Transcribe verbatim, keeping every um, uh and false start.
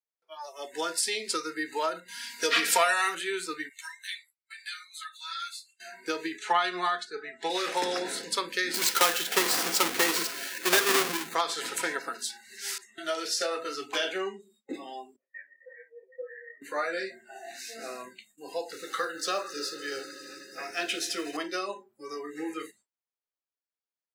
Uh, a blood scene, so there'll be blood. There'll be firearms used. There'll be broken windows or glass. There'll be pry marks. There'll be bullet holes in some cases, cartridge cases in some cases, and then there will be processed for fingerprints. Another setup is a bedroom. Um, Friday, um, we'll hope to put curtains up. This will be an uh, entrance to a window, where they'll remove the